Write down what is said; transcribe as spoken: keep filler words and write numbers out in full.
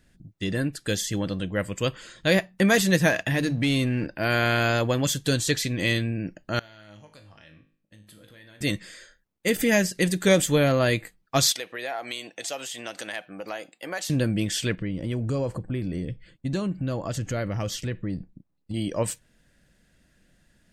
didn't, because he went on the gravel tour. Like, imagine it ha had it been uh, when Monster turned sixteen in uh, Hockenheim in twenty nineteen. If he has, if the curbs were like as slippery, I mean, it's obviously not gonna happen. But like, imagine them being slippery and you go off completely. You don't know as a driver how slippery the off